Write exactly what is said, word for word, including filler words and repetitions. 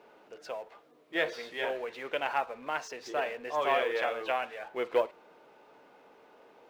the top. Yes, moving yeah. forward, you're going to have a massive say yeah. in this oh, title yeah, yeah. challenge, aren't you? We've got